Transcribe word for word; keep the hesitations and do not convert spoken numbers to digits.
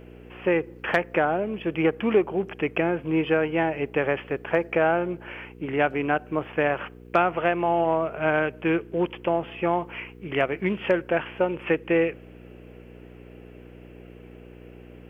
C'est très calme. Je veux dire, tout le groupe de quinze Nigériens était resté très calme. Il y avait une atmosphère pas vraiment euh, de haute tension. Il y avait une seule personne, c'était